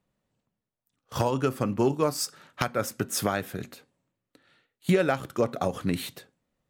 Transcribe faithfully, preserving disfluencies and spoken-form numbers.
Jorge von Burgos hat das bezweifelt. Hier lacht Gott auch nicht.